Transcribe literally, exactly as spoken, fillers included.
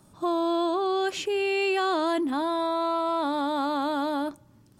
होशियाना